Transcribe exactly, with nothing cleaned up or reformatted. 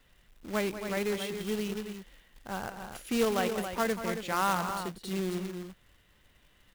white writers should really uh, feel like it's part of their job to do